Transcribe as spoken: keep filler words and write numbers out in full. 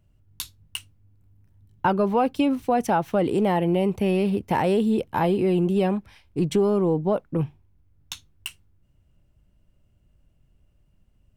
Agobo Cape Waterfall inaare nden ta a yahi a yi'oy ndiyam e jooro boɗɗum.